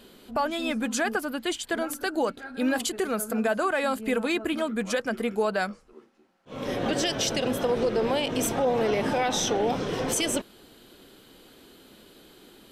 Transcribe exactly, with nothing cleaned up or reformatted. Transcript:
Выполнение бюджета за две тысячи четырнадцатый год. Именно в две тысячи четырнадцатом году район впервые принял бюджет на три года. Бюджет две тысячи четырнадцатого года мы исполнили хорошо. Все